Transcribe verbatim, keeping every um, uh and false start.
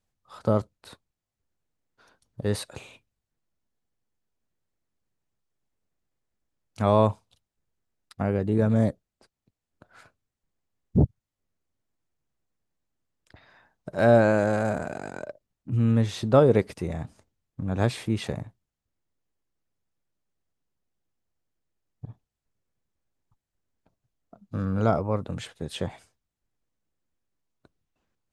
اخترت. اسأل. اه. حاجة دي جماد. آه مش دايركت يعني، ملهاش فيشة يعني. مم، لا برضه مش بتتشحن.